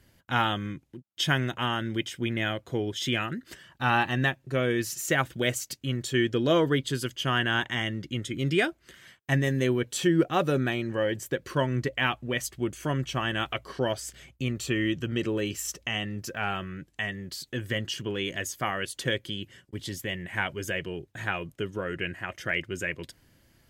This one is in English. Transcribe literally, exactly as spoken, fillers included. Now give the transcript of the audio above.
um, Chang'an, which we now call Xi'an, uh, and that goes southwest into the lower reaches of China and into India. And then there were two other main roads that pronged out westward from China across into the Middle East and um, and eventually as far as Turkey, which is then how it was able, how the road and how trade was able to.